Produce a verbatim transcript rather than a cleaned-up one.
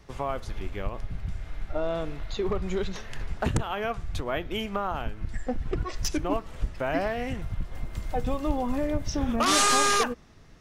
Vibes have you got? Um, two hundred. I have twenty, man. It's not fair. I don't know why I have so many. Ah!